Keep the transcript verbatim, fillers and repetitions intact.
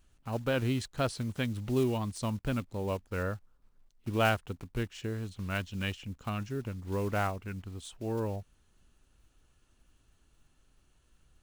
I'll bet he's cussing things blue on some pinnacle up there." He laughed at the picture his imagination conjured and rode out into the swirl.